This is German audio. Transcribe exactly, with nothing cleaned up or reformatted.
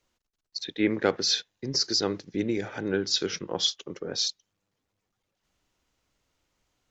Zudem gab es insgesamt weniger Handel zwischen Ost und West.